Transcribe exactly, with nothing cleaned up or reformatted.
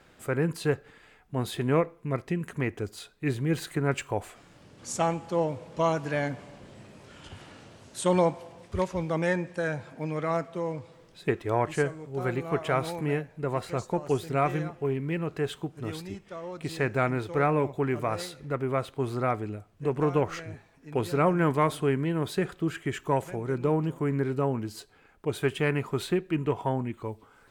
Konference Monsignor Martin Kmetec, izmirski nadškof. Santo Padre, sono profondamente onorato. Sveti oče, v veliko čast mi je, da vas lahko pozdravim v imenu te skupnosti, ki se je danes zbrala okoli vas, da bi vas pozdravila. Dobrodošli. Pozdravljam vas v imenu vseh turških škofov, redovnikov in redovnic, posvečenih oseb in duhovnikov,